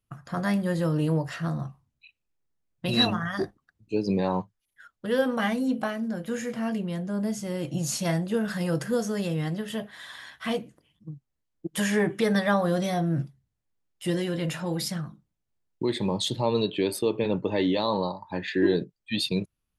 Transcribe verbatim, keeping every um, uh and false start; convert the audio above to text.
唐探一九九零》我看了，没看嗯，完，觉得怎么样？我觉得蛮一般的，就是它里面的那些以前就是很有特色的演员，就是还就是变得让我有点觉得有点抽象。为什么是他们的角色变得不太一样了，还是剧情？